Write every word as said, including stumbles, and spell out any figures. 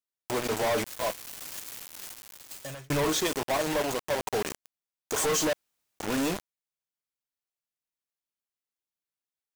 bring the volume up. And as you notice here, the volume levels are color coded. The first level is green,